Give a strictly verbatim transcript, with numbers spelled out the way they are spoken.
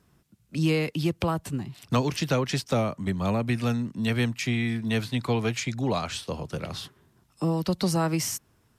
je, je platné. No určitá očista by mala byť, len neviem, či nevznikol väčší guláš z toho teraz. O, toto závisí